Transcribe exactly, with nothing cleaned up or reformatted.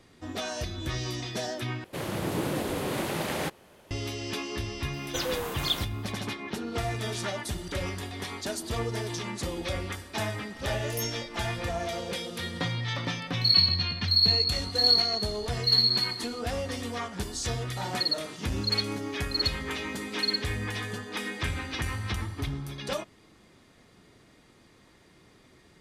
Just throw their dreams away and play and love. They give their love away to anyone who say I love you. Don't